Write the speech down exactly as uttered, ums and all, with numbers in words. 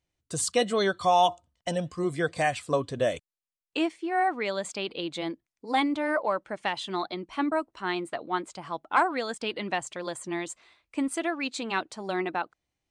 to schedule your call and improve your cash flow today. If you're a real estate agent, lender, or professional in Pembroke Pines that wants to help our real estate investor listeners, consider reaching out to learn about